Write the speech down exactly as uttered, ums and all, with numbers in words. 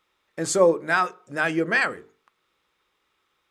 And so now, now you're married.